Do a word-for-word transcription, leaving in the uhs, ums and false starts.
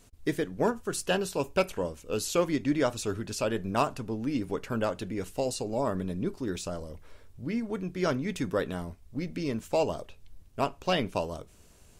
If it weren't for Stanislav Petrov, a Soviet duty officer who decided not to believe what turned out to be a false alarm in a nuclear silo, we wouldn't be on YouTube right now. We'd be in Fallout. Not playing Fallout.